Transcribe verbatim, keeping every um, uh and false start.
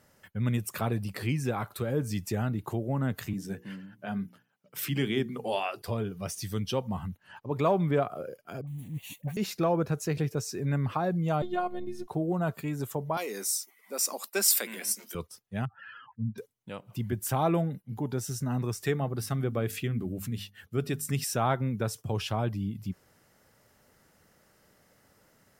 wenn man jetzt gerade die Krise aktuell sieht, ja, die Corona-Krise, mhm. ähm, viele reden, oh toll, was die für einen Job machen. Aber glauben wir, äh, ich glaube tatsächlich, dass in einem halben Jahr, ja, wenn diese Corona-Krise vorbei ist, dass auch das vergessen mhm. wird, ja. Und ja. die Bezahlung, gut, das ist ein anderes Thema, aber das haben wir bei vielen Berufen. Ich würde jetzt nicht sagen, dass pauschal die, die